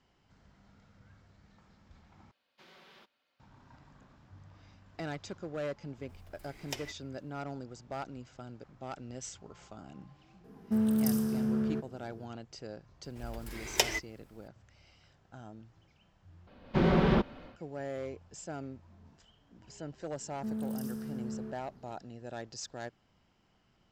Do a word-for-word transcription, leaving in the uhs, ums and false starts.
And I took away a, convic- a conviction that not only was botany fun, but botanists were fun, and, and were people that I wanted to, to know and be associated with. Um, took away some some philosophical underpinnings about botany that I described